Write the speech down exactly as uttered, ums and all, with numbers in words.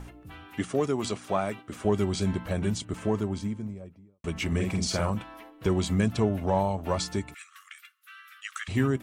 Before there was a flag, before there was independence, before there was even the idea of a Jamaican sound, there was Mento raw, rustic, and rooted. You could hear it